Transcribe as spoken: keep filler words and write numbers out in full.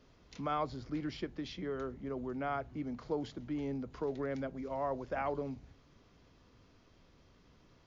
Miles' leadership this year. You know, we're not even close to being the program that we are without him.